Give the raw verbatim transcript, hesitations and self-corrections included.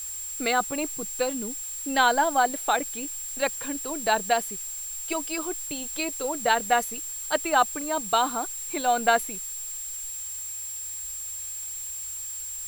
ਮੈਂ ਆਪਣੇ ਪੁੱਤਰ ਨੂੰ ਨਾਲਾਂ ਵੱਲ ਫੜ ਕੇ ਰੱਖਣ ਤੋਂ ਡਰਦਾ ਸੀ ਕਿਉਂਕਿ ਉਹ ਟੀਕੇ ਤੋਂ ਡਰਦਾ ਸੀ ਅਤੇ ਆਪਣੀਆਂ ਬਾਹਾਂ ਹਿਲਾਉਂਦਾ ਸੀ।